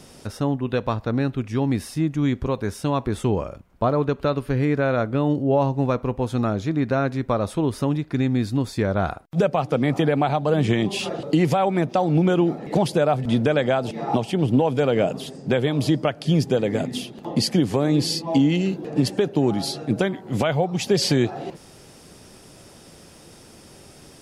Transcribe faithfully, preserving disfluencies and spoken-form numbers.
Ação do Departamento de Homicídio e Proteção à Pessoa. Para o deputado Ferreira Aragão, o órgão vai proporcionar agilidade para a solução de crimes no Ceará. O departamento ele é mais abrangente e vai aumentar o número considerável de delegados. Nós tínhamos nove delegados, devemos ir para quinze delegados, escrivães e inspetores. Então vai robustecer.